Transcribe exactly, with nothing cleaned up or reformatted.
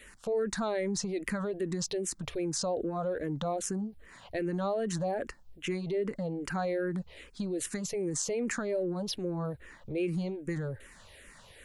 Four times he had covered the distance between Saltwater and Dawson, and the knowledge that, jaded and tired, he was facing the same trail once more made him bitter.